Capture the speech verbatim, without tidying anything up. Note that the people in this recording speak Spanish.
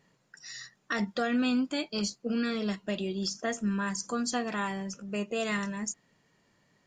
Actualmente es una de las periodistas más consagradas veteranas